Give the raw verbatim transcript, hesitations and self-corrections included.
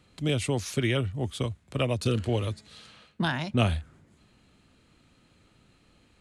mer så för er också på denna tiden på året? Nej. Nej.